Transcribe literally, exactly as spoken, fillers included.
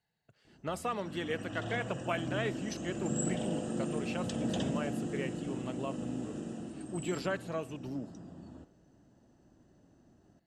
На самом деле это какая-то больная фишка этого придурка, который сейчас занимается креативом на главном уровне. Удержать сразу двух.